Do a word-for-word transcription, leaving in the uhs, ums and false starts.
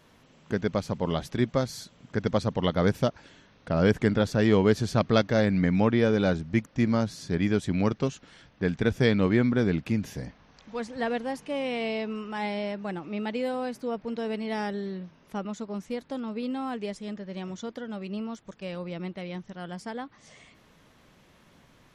¿Qué te pasa por las tripas? ¿Qué te pasa por la cabeza cada vez que entras ahí o ves esa placa en memoria de las víctimas, heridos y muertos del trece de noviembre del quince? Pues la verdad es que, eh, bueno, mi marido estuvo a punto de venir al famoso concierto, no vino, al día siguiente teníamos otro, no vinimos porque obviamente habían cerrado la sala.